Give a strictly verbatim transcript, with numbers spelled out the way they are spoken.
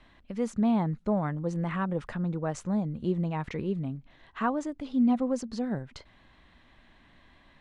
If this man, Thorn, was in the habit of coming to West Lynne evening after evening, how was it that he never was observed?